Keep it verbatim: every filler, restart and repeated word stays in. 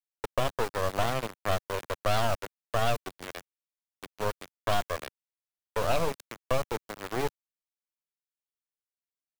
examples are allowing process the valve inside the unit is working properly. For adults who suffer from the real